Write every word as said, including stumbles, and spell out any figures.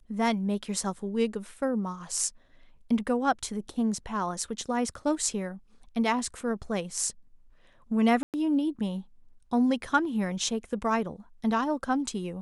Then make yourself a wig of fir moss, and go up to the king's palace, which lies close here, and ask for a place. Whenever you need me, only come here and shake the bridle, and I'll come to you."